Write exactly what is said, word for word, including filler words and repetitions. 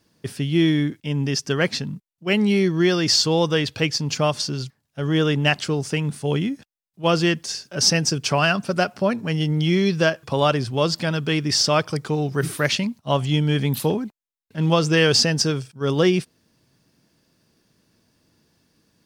for you in this direction. When you really saw these peaks and troughs as a really natural thing for you, was it a sense of triumph at that point when you knew that Pilates was going to be this cyclical refreshing of you moving forward? And was there a sense of relief?